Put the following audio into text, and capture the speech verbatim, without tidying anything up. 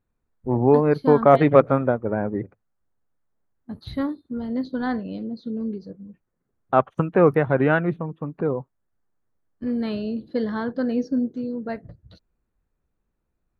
वो मेरे को अच्छा। काफी पसंद लग रहा है अभी। अच्छा, मैंने सुना नहीं है, मैं सुनूंगी जरूर। आप सुनते हो क्या, हरियाणवी सॉन्ग सुनते हो? नहीं, फिलहाल तो नहीं सुनती हूँ बट